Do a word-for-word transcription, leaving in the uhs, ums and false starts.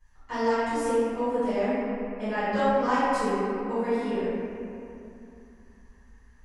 I like to sing over there, and I don't like to over here.